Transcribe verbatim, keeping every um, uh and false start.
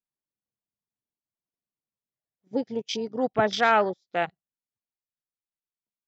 выключи игру пожалуйста